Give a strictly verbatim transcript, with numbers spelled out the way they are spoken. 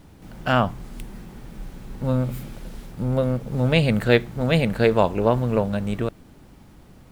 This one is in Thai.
อ้าวมึงมึงมึงไม่เห็นเคยมึงไม่เห็นเคยบอกหรือว่ามึงลงอันนี้ด้วย